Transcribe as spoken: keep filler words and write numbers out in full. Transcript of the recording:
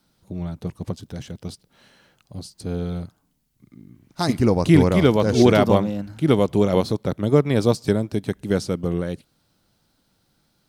akkumulátor kapacitását, azt, azt hány kilovattóra? Kilovattórában, kilovattórában szokták megadni, ez azt jelenti, hogy ha kiveszel belőle egy